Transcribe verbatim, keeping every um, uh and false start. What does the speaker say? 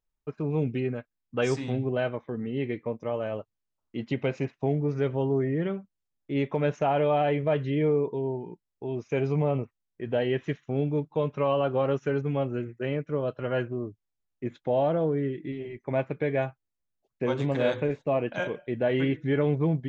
fosse um zumbi, né? Daí o fungo Sim. leva a formiga e controla ela. E tipo, esses fungos evoluíram e começaram a invadir o, o- os seres humanos. E daí esse fungo controla agora os seres humanos. Eles entram através do esporam e, e começam a pegar seres Pode humanos. Essa crer. é a história, tipo. É, E daí por- viram um zumbi